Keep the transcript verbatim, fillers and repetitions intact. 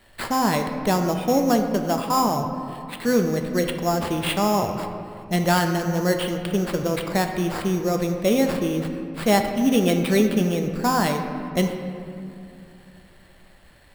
Slide down the whole length of the hall, strewn with rich glossy shawls, and on them the merchant kings of those crafty sea-roving Phaeaces sat eating and drinking in pride, and